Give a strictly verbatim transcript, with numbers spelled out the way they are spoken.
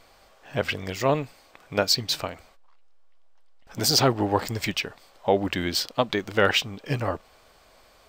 Everything is run, and that seems fine. And this is how we'll work in the future. All we'll do is update the version in our